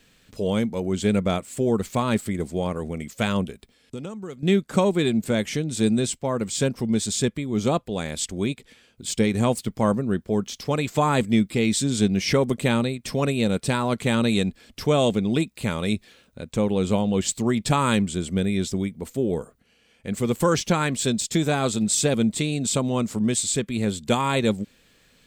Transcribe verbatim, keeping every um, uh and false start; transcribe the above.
point, but was in about four to five feet of water when he found it. The number of new COVID infections in this part of central Mississippi was up last week. The state health department reports twenty-five new cases in Neshoba County, twenty in Attala County, and twelve in Leake County. That total is almost three times as many as the week before. And for the first time since two thousand seventeen, someone from Mississippi has died of